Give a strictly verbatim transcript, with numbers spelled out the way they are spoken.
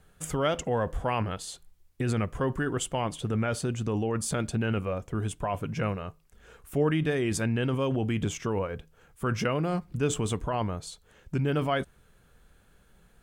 threat or a promise is an appropriate response to the message the Lord sent to Nineveh through his prophet Jonah. Forty days and Nineveh will be destroyed. For Jonah, this was a promise. The Ninevites